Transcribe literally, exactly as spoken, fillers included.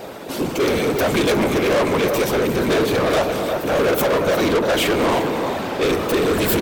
que también le hemos generado molestias a la Intendencia, ¿verdad? La obra del ferrocarril ocasionó este,